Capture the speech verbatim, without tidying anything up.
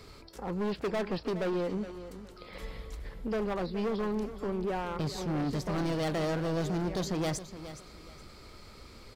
Avui explicar el que estic veient. Doncs a les vies on, on hi ha... Es un testimonio de alrededor de dos minutos. Ella